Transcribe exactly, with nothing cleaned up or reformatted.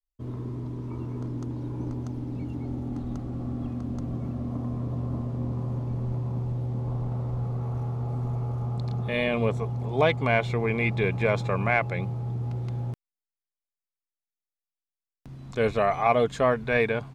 And with LakeMaster, we need to adjust our mapping. There's our auto chart data.